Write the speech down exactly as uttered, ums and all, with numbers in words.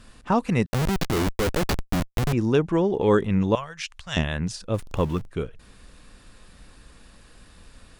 How can it undertake or execute any liberal or enlarged plans of public good?